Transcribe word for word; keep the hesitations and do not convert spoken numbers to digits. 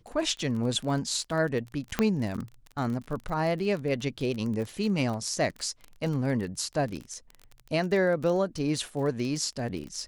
question was once started between them on the propriety of educating the female sex in learned studies, and their abilities for these studies.